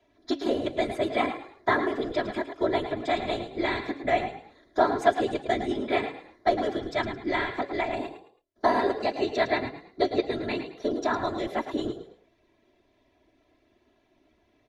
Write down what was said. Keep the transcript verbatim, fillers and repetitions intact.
Trước khi dịch bệnh xảy ra, tám mươi phần trăm khách của làng cắm trại này là khách đoàn, còn sau khi dịch bệnh diễn ra, bảy mươi phần trăm là khách lẻ. Bà Lục Gia Kỳ cho rằng đợt dịch lần này khiến cho mọi người phát hiện